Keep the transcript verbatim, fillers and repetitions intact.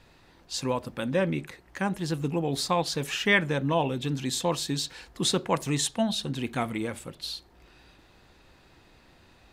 Throughout the pandemic, countries of the Global South have shared their knowledge and resources to support response and recovery efforts.